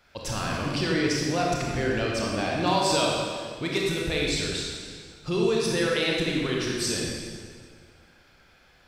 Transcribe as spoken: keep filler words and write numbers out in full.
Time. I'm curious, we'll have to compare notes on that. And also, we get to the Pacers. Who is their Anthony Richardson?